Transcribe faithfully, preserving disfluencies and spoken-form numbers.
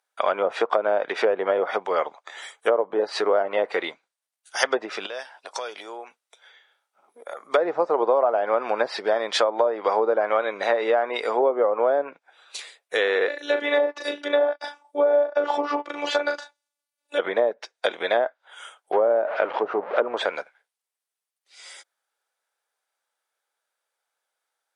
أو أن يوفقنا لفعل ما يحب ويرضى. يا رب يسر وأعني يا كريم. أحبتي في الله، لقاء اليوم بقالي فترة بدور على عنوان مناسب، يعني إن شاء الله يبقى هو ده العنوان النهائي. يعني هو بعنوان آه لبنات البناء والخشب المسندة. لبنات البناء والخشب المسندة.